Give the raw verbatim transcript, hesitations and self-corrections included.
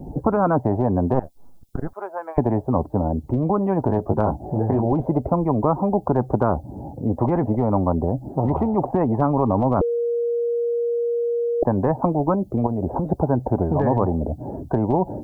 그래프를 하나 제시했는데 그래프를 설명해 드릴 수는 없지만 빈곤율 그래프다, 네. 그리고 오이시디 평균과 한국 그래프다, 이 두 개를 비교해 놓은 건데 어. 육십육 세 이상으로 넘어간 때인데 한국은 빈곤율이 삼십 퍼센트를 네. 넘어버립니다. 그리고